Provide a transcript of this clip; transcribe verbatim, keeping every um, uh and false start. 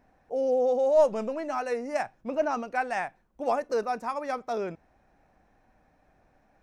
โอ้เหมือนมึงไม่นอนเลยเฮียมึงก็นอนเหมือนกันแหละกูบอกให้ตื่นตอนเช้าก็ไม่ยอมตื่น